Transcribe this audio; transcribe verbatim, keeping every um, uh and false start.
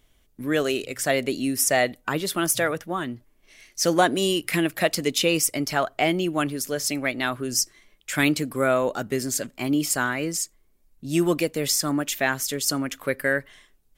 really excited that you said, I just want to start with one. So let me kind of cut to the chase and tell anyone who's listening right now who's trying to grow a business of any size, you will get there so much faster, so much quicker